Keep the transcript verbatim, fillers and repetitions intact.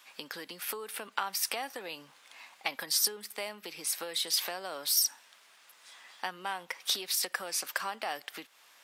including food from alms gathering, and consumes them with his virtuous fellows. A monk keeps the codes of conduct with